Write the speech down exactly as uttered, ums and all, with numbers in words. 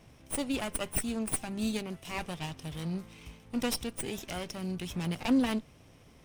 sowie als Erziehungs-, Familien- und Paarberaterin unterstütze ich Eltern durch meine Online-